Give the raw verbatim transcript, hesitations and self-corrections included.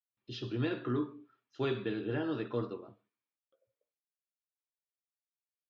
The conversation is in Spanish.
Y su primer club fue Belgrano de Córdoba.